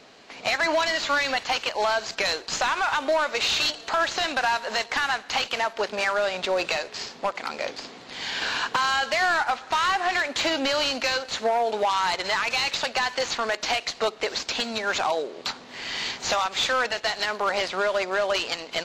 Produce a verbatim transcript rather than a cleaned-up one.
Everyone in this room, I take it, loves goats. So I'm, a, I'm more of a sheep person, but I've, they've kind of taken up with me. I really enjoy goats, working on goats. Uh, there are five hundred two million goats worldwide, and I actually got this from a textbook that was ten years old. So I'm sure that that number has really, really in, in